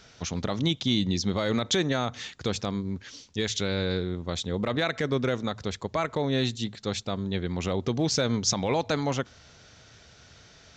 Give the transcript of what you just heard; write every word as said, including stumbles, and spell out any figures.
koszą trawniki, inni zmywają naczynia, ktoś tam jeszcze właśnie obrabiarkę do drewna, ktoś koparką jeździ, ktoś tam, nie wiem, może autobusem, samolotem może